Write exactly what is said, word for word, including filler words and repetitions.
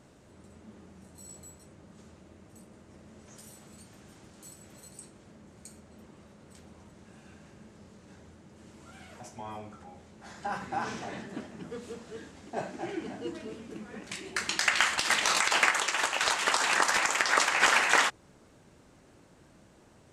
That's my uncle.